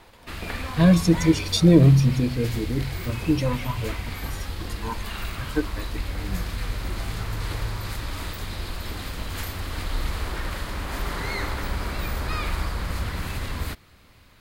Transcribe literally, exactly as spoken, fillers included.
Хайр сэтгэл хичнээн үн цэнцээтэй хэрэг номхон жаргалаа хуваах бас хатаг байдаг юм.